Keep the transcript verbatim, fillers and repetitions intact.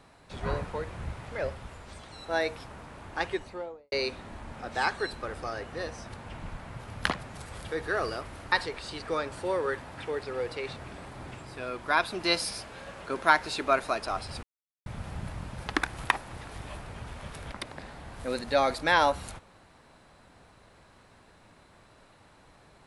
which is really important. Come here. Like, I could throw a, a backwards butterfly like this. Good girl, though. Magic, she's going forward towards the rotation. So grab some discs, go practice your butterfly tosses. And with the dog's mouth,